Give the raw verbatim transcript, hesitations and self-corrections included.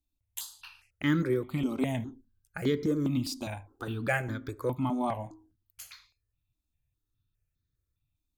Henry Okello Oryem aye tye minista pa Uganda pi kop ma woko.